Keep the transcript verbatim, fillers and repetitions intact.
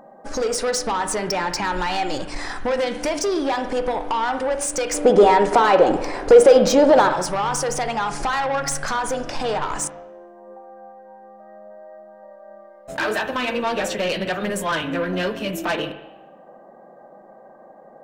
Police response in downtown Miami. More than fifty young people armed with sticks began fighting. Police say juveniles were also setting off fireworks, causing chaos. I was at the Miami Mall yesterday and the government is lying. There were no kids fighting.